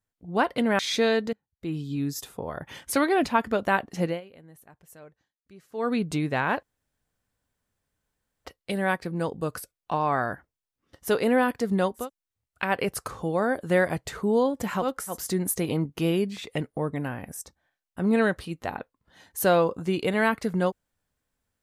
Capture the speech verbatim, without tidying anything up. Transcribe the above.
what interaction should be used for. So we're going to talk about that today in this episode. Before we do that, interactive notebooks are. So interactive notebooks, at its core, they're a tool to help, help students stay engaged and organized. I'm going to repeat that. So the interactive notebook